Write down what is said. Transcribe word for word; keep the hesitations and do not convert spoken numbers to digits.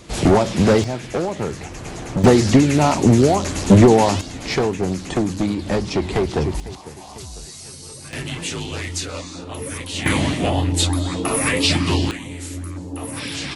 what they have ordered. They do not want your children to be educated. Manipulator, I'll make you want, I'll make you believe.